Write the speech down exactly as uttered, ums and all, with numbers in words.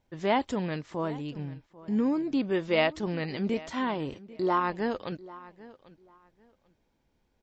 Bewertungen vorliegen. Nun die Bewertungen im Detail. Lage und